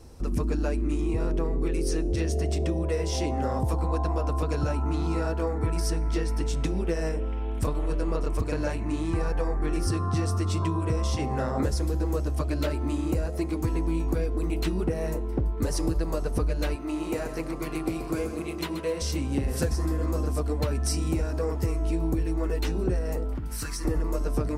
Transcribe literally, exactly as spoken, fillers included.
Motherfucker like me, I don't really suggest that you do that shit. No, fucking with a motherfucker like me, I don't really suggest that you do that. Fucking with a motherfucker like me, I don't really suggest that you do that shit. Nah, messing with a motherfucker like me, I think I really regret when you do that. Messing with a motherfucker like me, I think I really regret when you do that shit, yeah. Flexing in a motherfucking white tee, I don't think you really wanna do that. Flexing in a motherfucking